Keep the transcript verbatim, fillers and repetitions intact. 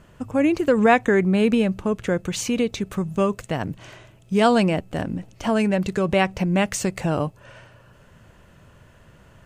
According to the record, Mabie and Popejoy proceeded to provoke them, yelling at them, telling them to go back to Mexico.